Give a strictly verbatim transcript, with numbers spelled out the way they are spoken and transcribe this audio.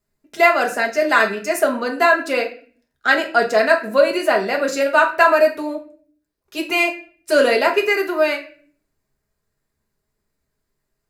कितल्या वर्सांचे लागींचे संबंद आमचे, आनी अचानक वैरी जाल्लेभशेन वागता मरे तूं? कितें, चलयलां कितें रे तुवें?